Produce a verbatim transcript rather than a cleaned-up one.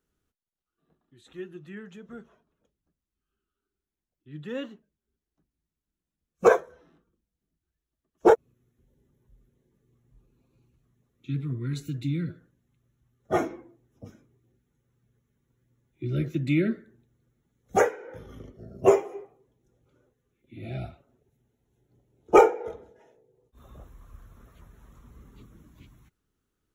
You scared the deer, Jipper? You did? Jipper, where's the deer? You like the deer? Yeah.